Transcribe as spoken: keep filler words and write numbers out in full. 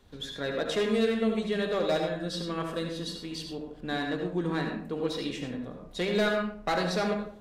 subscribe at share nyo rin itong video na to, lalo na sa mga friends sa Facebook na naguguluhan tungkol sa issue na to. So yun lang, parang sa